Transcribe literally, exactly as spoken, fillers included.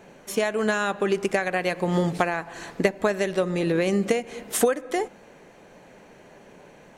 Iniciar una política agraria común para después del dos mil veinte fuerte.